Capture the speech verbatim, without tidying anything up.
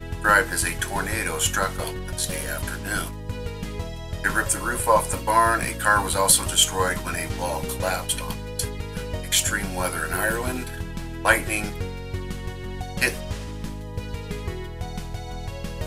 described as a tornado struck on Wednesday afternoon. It ripped the roof off the barn. A car was also destroyed when a wall collapsed on it. Extreme weather in Ireland. Lightning hit